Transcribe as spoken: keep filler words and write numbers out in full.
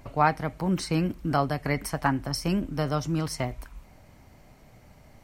quatre punt cinc del Decret setanta-cinc de dos mil set.